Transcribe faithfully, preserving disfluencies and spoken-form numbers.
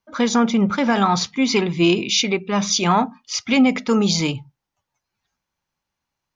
présente une prévalence plus élevée chez les patients splénectomisés.